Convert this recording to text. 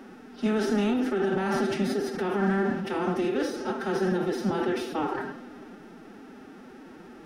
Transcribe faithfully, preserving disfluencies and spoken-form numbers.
He was named for the Massachusetts Governor John Davis, a cousin of his mother's father.